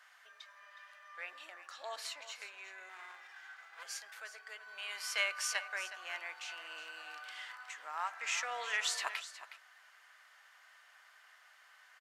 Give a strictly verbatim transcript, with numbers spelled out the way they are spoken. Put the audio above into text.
Bring him closer to you. Listen for the good music. Separate the energy. Drop your shoulders. Tuck, tuck.